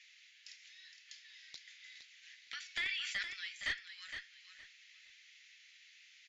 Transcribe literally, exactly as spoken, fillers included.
Повтори за мной забор.